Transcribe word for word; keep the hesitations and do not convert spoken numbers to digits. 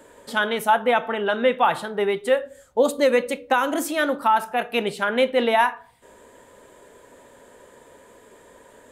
निशाने साधे अपने लंबे भाषण दे विच। उस दे विच कांग्रेसियां नूं खास करके निशाने ते लिया।